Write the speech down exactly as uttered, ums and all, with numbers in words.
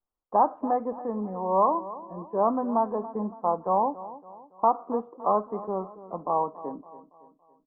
Dutch magazine Mirror and German magazine Pardon published articles about him.